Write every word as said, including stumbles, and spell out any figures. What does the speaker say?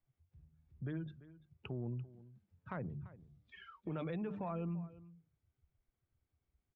Bild, Ton, Timing. Und am Ende vor allem